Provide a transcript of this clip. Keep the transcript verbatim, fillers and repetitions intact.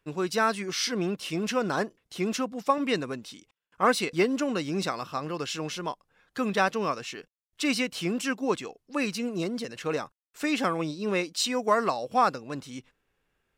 会加剧市民停车难、停车不方便的问题，而且严重地影响了杭州的市容市貌。更加重要的是，这些停滞过久、未经年检的车辆非常容易因为汽油管老化等问题